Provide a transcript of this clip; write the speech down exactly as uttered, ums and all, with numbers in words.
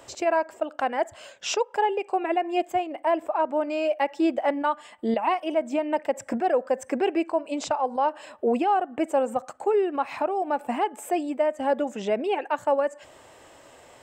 اشتراك في القناة. شكرا لكم على مئتين ألف أبوني. أكيد أن العائلة ديالنا كتكبر وكتكبر بكم إن شاء الله، ويا ربي ترزق كل محرومة في هاد السيدات هادو في جميع الأخوات